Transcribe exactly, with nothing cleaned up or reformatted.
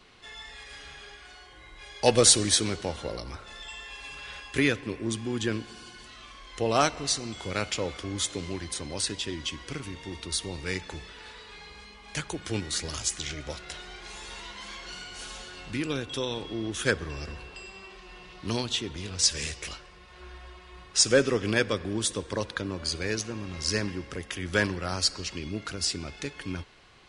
Obasuli su me pohvalama. Prijatno uzbuđen, polako sam koračao pustom ulicom, osjećajući prvi put u svom veku tako punu slast života. Bilo je to u februaru. Noć je bila svetla. S vedrog neba gusto protkanog zvezdama na zemlju prekrivenu raskošnim ukrasima tek na